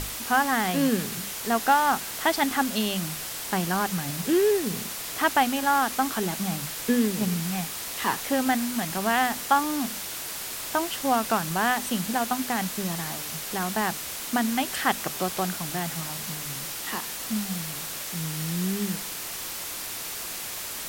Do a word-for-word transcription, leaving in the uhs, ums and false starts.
เพราะอะไรแล้วก็ถ้าฉันทำเองไปรอดไหมถ้าไปไม่รอดต้องคอลแลบไงอย่างนี้ไงคือมันเหมือนกับว่าต้องต้องชัวร์ก่อนว่าสิ่งที่เราต้องการคืออะไรแล้วแบบมันไม่ขัดกับตัวตนของแบรนด์ของเราเองค่ะ